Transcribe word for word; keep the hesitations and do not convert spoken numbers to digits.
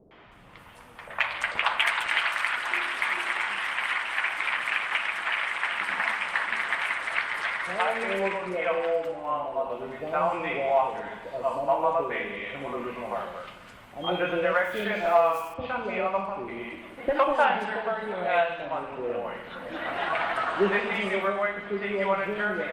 Overlooking the old one of the resounding waters of Mama Bay in Honolulu Harbor. Under the direction of Shaki Onopaki, sometimes referred to as Mother Boy. This evening we're going to take you on a journey